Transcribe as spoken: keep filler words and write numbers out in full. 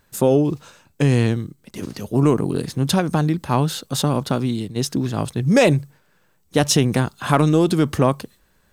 forud. Øh, men det, det ruller derudad. Så nu tager vi bare en lille pause, og så optager vi næste uges afsnit. Men jeg tænker, har du noget, du vil plukke?